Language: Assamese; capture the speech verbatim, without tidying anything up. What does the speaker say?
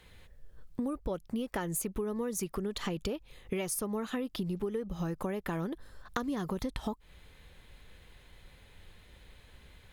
মোৰ পত্নীয়ে কাঞ্চীপুৰমৰ যিকোনো ঠাইতে ৰেচমৰ শাৰী কিনিবলৈ ভয় কৰে কাৰণ আমি আগতে ঠগ